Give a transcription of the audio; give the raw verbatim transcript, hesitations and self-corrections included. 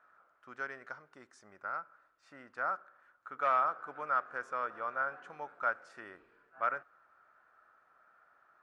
두 절이니까 함께 읽습니다. 시작. 그가 그분 앞에서 연한 초목같이 마른